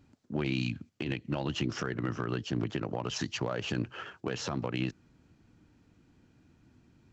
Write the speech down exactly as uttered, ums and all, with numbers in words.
we, in acknowledging freedom of religion, we didn't want a situation where somebody is